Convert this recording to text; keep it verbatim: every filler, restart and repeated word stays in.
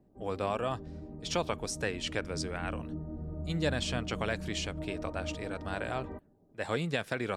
oldalra, és csatlakozz te is kedvező áron. Ingyenesen csak a legfrissebb két adást éred már el, de ha ingyen feliratkozol